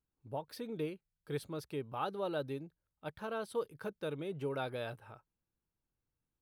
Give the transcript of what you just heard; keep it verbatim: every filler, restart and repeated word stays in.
Boxing day, Christmas के बाद वाला दिन, अठारह सौ इकहत्तर में जोड़ा गया था।